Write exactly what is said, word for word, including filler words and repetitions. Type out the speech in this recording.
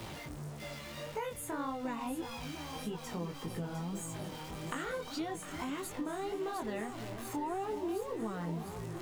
That's all right, he told the girls. I'll just ask my mother for a new one.